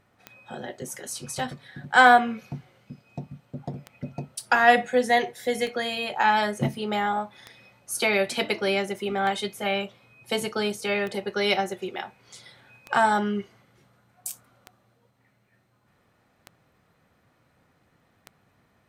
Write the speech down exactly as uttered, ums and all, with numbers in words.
all that disgusting stuff. Um, I present physically as a female, stereotypically as a female, I should say, physically, stereotypically as a female. Um,